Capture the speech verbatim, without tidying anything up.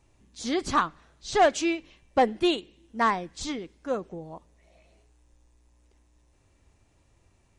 职场、社区、本地乃至各国。